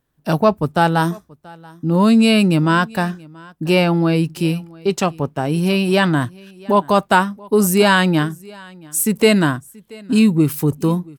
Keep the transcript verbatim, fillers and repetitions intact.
ekwupụtala na onye enyemaka ga-enwe ike ịchọpụta ihe yana kpọkọta ozi anya site na igwefoto